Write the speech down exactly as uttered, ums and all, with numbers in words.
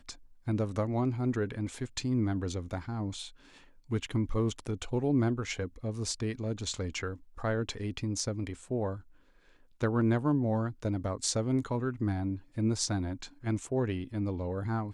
and of the one hundred fifteen members of the House, which composed the total membership of the state legislature prior to eighteen seventy-four, there were never more than about seven colored men in the Senate and forty in the lower house.